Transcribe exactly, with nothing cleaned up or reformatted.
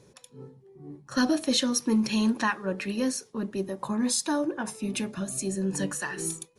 Club officials maintained that Rodriguez would be the cornerstone of future postseason success.